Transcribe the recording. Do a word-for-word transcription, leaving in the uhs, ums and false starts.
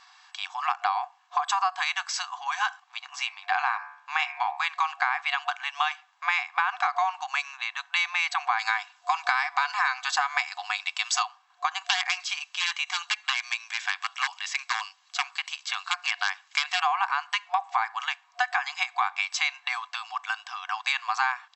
Kỳ hỗn loạn đó, họ cho ta thấy được sự hối hận vì những gì mình đã làm. Mẹ bỏ quên con cái vì đang bận lên mây. Mẹ bán cả con của mình để được đê mê trong vài ngày. Con cái bán hàng cho cha mẹ của mình để kiếm sống. Còn những tay anh chị kia thì thương tích đầy mình vì phải vật lộn để sinh tồn trong cái thị trường khắc nghiệt này. Kèm theo đó là án tích bóc vài cuốn lịch. Tất cả những hệ quả kể trên đều từ một lần thử đầu tiên mà ra.